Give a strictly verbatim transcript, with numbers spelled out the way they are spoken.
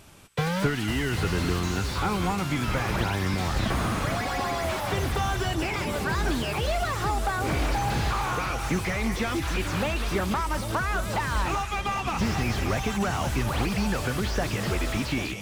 thirty years I've been doing this. I don't want to be the bad guy anymore. You're not from here. Are you a hobo? Ralph, you game jump? It's make your mama's proud time. Love my mama. Disney's Wreck-It Ralph in three D November second. Rated P G.